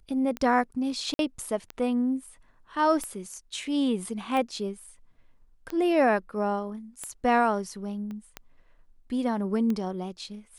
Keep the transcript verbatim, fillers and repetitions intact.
In the darkness shapes of things, houses, trees, and hedges, clearer grow, and sparrows' wings beat on window ledges.